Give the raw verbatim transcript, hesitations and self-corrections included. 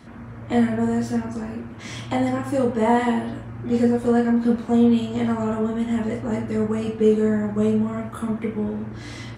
And I know that sounds like, and then I feel bad because I feel like I'm complaining, and a lot of women have it like they're way bigger and way more uncomfortable